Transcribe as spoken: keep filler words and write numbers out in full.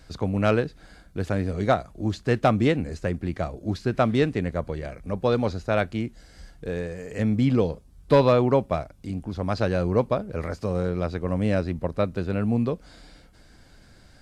Los comunales le están diciendo, oiga, usted también está implicado, usted también tiene que apoyar. No podemos estar aquí eh, en vilo toda Europa, incluso más allá de Europa, el resto de las economías importantes en el mundo.